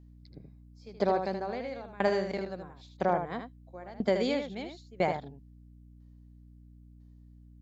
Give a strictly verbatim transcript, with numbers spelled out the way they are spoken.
Si entre la Candelera i la Mare de Déu de març trona, quaranta dies més d'hivern.